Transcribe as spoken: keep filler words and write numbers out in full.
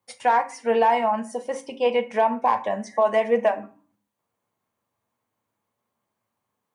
tracks rely on sophisticated drum patterns for their rhythm.